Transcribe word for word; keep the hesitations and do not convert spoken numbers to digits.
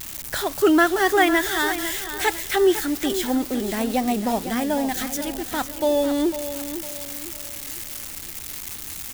ขอบคุณมากๆเลยนะคะถ้าถ้ามีคำติชมอื่นใดยังไงบอกได้เลยนะคะจะได้ไปปรับปรุง